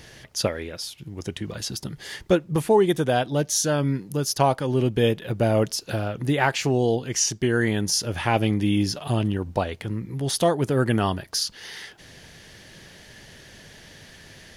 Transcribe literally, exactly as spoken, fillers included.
Sorry, yes, with a two-buy system. But before we get to that, let's um, let's talk a little bit about uh, the actual experience of having these on your bike. And we'll start with ergonomics.